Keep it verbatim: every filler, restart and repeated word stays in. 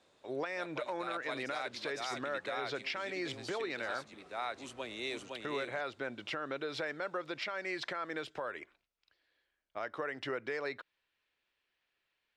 landowner in the United States of America is a Chinese billionaire who it has been determined is a member of the Chinese Communist Party. According to a daily